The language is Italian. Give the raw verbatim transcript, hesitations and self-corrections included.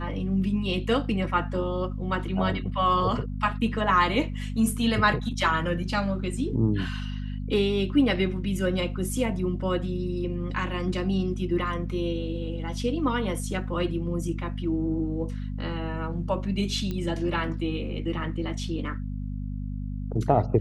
in un vigneto, quindi ho fatto un Ah, matrimonio un po' okay. particolare, in stile Okay. marchigiano, diciamo così. Mh. E quindi avevo bisogno, ecco, sia di un po' di mh, arrangiamenti durante la cerimonia, sia poi di musica più, eh, un po' più decisa durante, durante la cena. Fantasti